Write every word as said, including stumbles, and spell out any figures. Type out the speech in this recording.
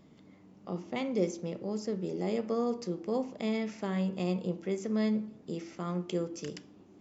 offenders may also be liable to both a fine and imprisonment if found guilty